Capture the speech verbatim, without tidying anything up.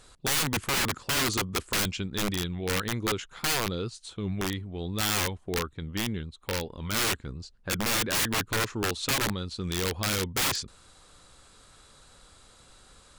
Long before the close of the French and Indian War, English colonists, whom we will now, for convenience, call Americans, had made agricultural settlements in the Ohio Basin.